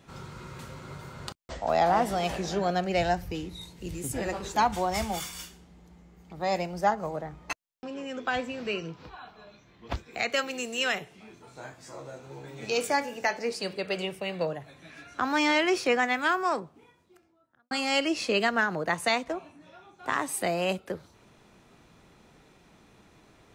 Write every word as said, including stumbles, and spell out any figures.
Olha a lasanha que Joana Mirella fez. E disse ela que está boa, né, amor? Veremos agora. O menininho do paizinho dele. É teu menininho, é? Tá com saudade do menino. E esse aqui que tá tristinho, porque o Pedrinho foi embora. Amanhã ele chega, né, meu amor? Amanhã ele chega, meu amor. Tá certo? Tá certo.